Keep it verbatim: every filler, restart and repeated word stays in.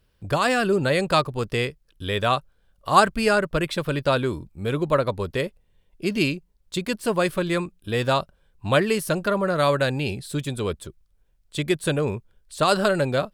గాయాలు నయం కాకపోతే లేదా ఆర్పిఆర్ పరీక్ష ఫలితాలు మెరుగుపడకపోతే, ఇది చికిత్స వైఫల్యం లేదా మళ్ళీ సంక్రమణ రావడాన్ని సూచించవచ్చు, చికిత్సను సాధారణంగా